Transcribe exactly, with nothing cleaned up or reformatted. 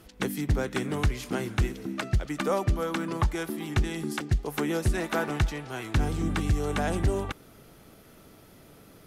Everybody no reach my baby. I be dog boy we no get feelings, but for your sake I don't change my. Now you be all I know.